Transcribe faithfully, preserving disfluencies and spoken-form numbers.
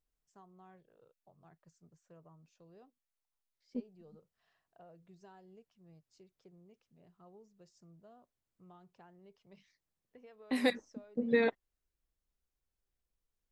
insanlar onun arkasında sıralanmış oluyor. Şey diyordu, güzellik mi, çirkinlik mi, havuz başında mankenlik mi diye böyle söyleyince